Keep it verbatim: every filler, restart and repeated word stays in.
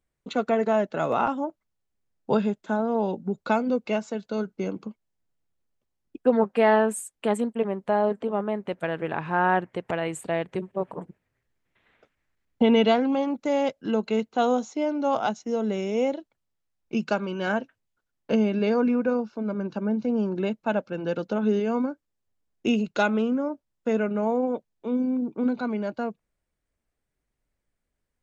mucha carga de trabajo, pues he estado buscando qué hacer todo el tiempo. ¿Y como que has, que has implementado últimamente para relajarte, para distraerte un poco? Generalmente lo que he estado haciendo ha sido leer y caminar. Eh, leo libros fundamentalmente en inglés para aprender otros idiomas y camino, pero no un- una caminata